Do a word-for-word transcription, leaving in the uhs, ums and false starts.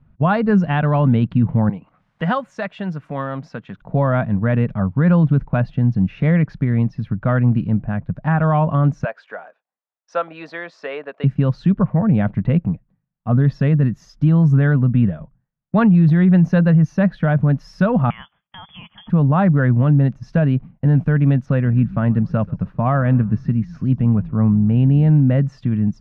Why does Adderall make you horny? The health sections of forums such as Quora and Reddit are riddled with questions and shared experiences regarding the impact of Adderall on sex drive. Some users say that they feel super horny after taking it. Others say that it steals their libido. One user even said that his sex drive went so high to a library one minute to study, and then thirty minutes later he'd find himself at the far end of the city sleeping with Romanian med students